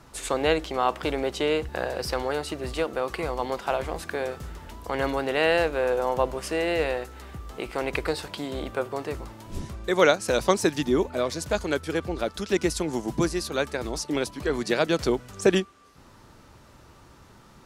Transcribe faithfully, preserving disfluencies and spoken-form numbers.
Sous son aile qui m'a appris le métier, euh, c'est un moyen aussi de se dire bah, ok, on va montrer à l'agence qu'on est un bon élève, euh, on va bosser euh, et qu'on est quelqu'un sur qui ils peuvent compter, quoi. Et voilà, c'est la fin de cette vidéo. Alors j'espère qu'on a pu répondre à toutes les questions que vous vous posiez sur l'alternance. Il ne me reste plus qu'à vous dire à bientôt. Salut!